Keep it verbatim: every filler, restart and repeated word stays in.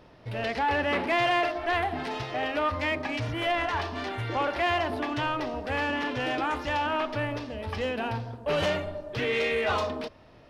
Dejar de quererte es lo que quisiera, porque eres una mujer demasiado pendenciera. Oye, tío.